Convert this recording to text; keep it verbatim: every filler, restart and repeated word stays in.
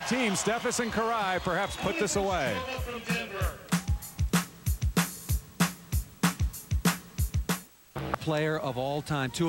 Team Steffes and Kiraly perhaps put this away. Player of all time. Two